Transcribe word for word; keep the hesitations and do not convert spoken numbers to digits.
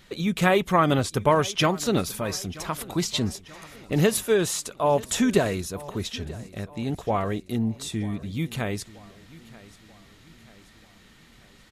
U K Prime Minister Boris Johnson has faced some tough questions in his first of two days of questioning at the inquiry into the U K's